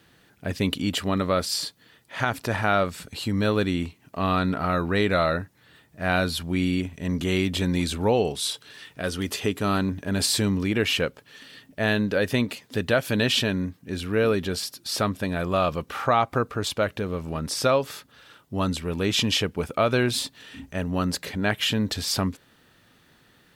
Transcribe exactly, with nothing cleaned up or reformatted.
I think each one of us have to have humility on our radar as we engage in these roles, as we take on and assume leadership. And I think the definition is really just something I love, a proper perspective of oneself, one's relationship with others, and one's connection to something.